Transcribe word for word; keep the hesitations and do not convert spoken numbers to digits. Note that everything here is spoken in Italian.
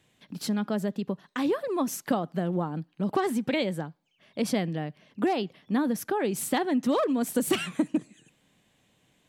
Dice una cosa tipo I almost caught that one, l'ho quasi presa. E Chandler, great, now the score is seven to almost a seven.